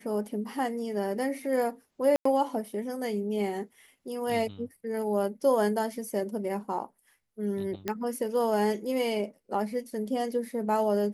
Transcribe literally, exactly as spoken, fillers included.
时候挺叛逆的，但是我也有我好学生的一面，因为就嗯哼，是我作文当时写的特别好，嗯，嗯哼，然后写作文，因为老师整天就是把我的